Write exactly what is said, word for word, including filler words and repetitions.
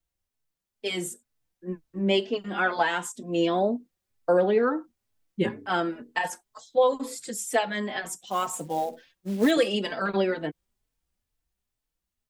is making our last meal earlier. Yeah. Um, as close to seven as possible, really even earlier than